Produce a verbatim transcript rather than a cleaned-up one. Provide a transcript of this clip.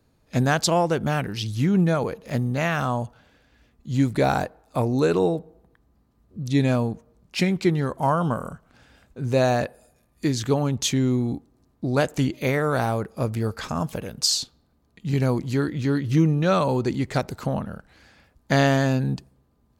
And that's all that matters. You know it. And now you've got a little, you know, chink in your armor that is going to let the air out of your confidence. You know, you're, you're, you know that you cut the corner. And